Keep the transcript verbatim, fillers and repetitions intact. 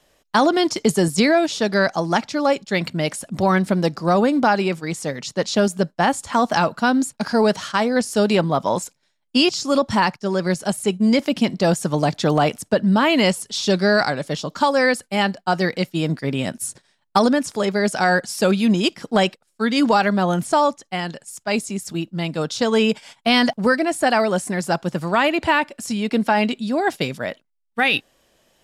Element is a zero-sugar electrolyte drink mix born from the growing body of research that shows the best health outcomes occur with higher sodium levels. Each little pack delivers a significant dose of electrolytes, but minus sugar, artificial colors, and other iffy ingredients. Element's flavors are so unique, like fruity watermelon salt and spicy sweet mango chili. And we're going to set our listeners up with a variety pack so you can find your favorite. Right.